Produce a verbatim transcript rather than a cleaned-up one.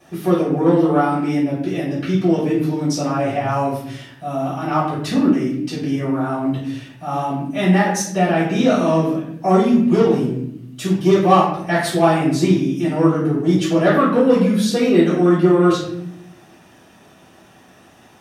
for the world around me and the, and the people of influence that I have uh, an opportunity to be around. Um, and that's that idea of, are you willing to give up X, Y, and Z in order to reach whatever goal you've stated or yours